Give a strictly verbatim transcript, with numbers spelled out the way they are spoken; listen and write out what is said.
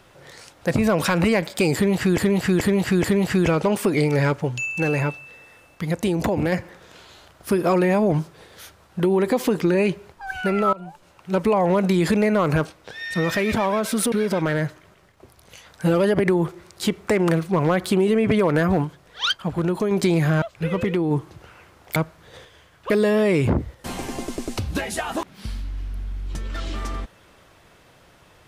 แต่ที่สำคัญถ้าอยากเก่งขึ้นคือขึ้นคือขึ้นคือขึ้นคือเราต้องฝึกเองเลยครับผมนั่นเลยครับเป็นคติของผมนะฝึกเอาเลยครับผมดูแล้วก็ฝึกเลยแน่นอนรับรองว่าดีขึ้นแน่นอนครับสำหรับใครที่ท้อก็สู้ๆต่อไปนะเราก็จะไปดูคลิปเต็มกันหวังว่าคลิปนี้จะมีประโยชน์นะผมขอบคุณทุกคนจริงๆครับแล้วก็ไปดูครับกันเลย